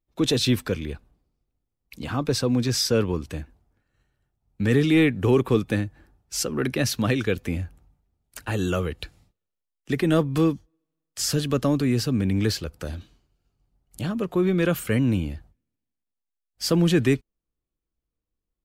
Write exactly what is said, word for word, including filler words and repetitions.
कुछ अचीव कर लिया। यहाँ पे सब मुझे सर बोलते हैं, मेरे लिए डोर खोलते हैं, सब लड़कियां स्माइल करती हैं। I love it. लेकिन अब सच बताऊं तो ये सब मीनिंगलेस लगता है। यहाँ पर कोई भी मेरा फ्रेंड नहीं है। सब मुझे देख